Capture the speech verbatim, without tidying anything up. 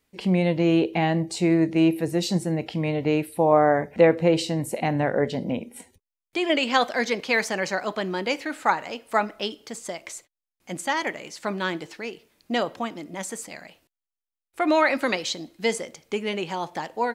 community and to the physicians in the community for their patients and their urgent needs. Dignity Health Urgent Care Centers are open Monday through Friday from eight to six and Saturdays from nine to three. No appointment necessary. For more information, visit dignity health dot org